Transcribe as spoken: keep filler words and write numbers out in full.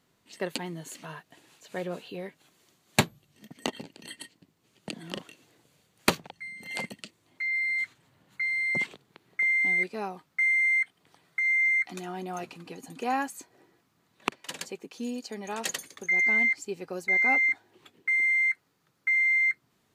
Just gotta find this spot. It's right about here. No. There we go. And now I know I can give it some gas. Take the key, turn it off, put it back on, see if it goes back up.